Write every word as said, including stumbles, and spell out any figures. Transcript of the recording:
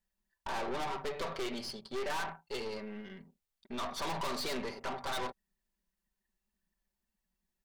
algunos aspectos que ni siquiera eh, no somos conscientes, estamos tan acostumbrados